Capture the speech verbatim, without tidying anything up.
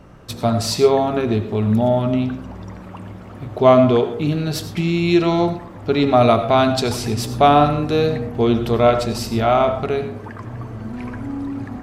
espansione dei polmoni. E quando inspiro, prima la pancia si espande, poi il torace si apre.